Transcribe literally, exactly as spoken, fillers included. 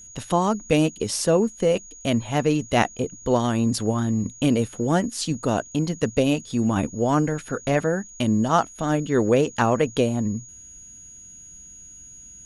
The fog bank is so thick and heavy that it blinds one, and if once you got into the bank, you might wander forever and not find your way out again.